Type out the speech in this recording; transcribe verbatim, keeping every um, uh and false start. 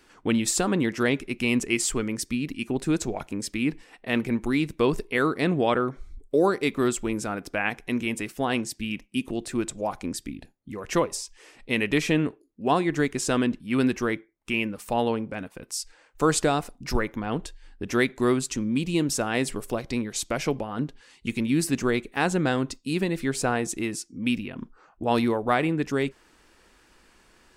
When you summon your drake, it gains a swimming speed equal to its walking speed and can breathe both air and water, or it grows wings on its back and gains a flying speed equal to its walking speed. Your choice. In addition, while your drake is summoned, you and the drake gain the following benefits. First off, Drake Mount. The drake grows to medium size, reflecting your special bond. You can use the drake as a mount even if your size is medium. While you are riding the drake,